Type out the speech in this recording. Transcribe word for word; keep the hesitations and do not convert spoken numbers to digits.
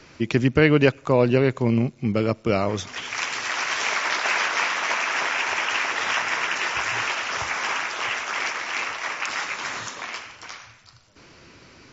che vi prego di accogliere con un bel applauso.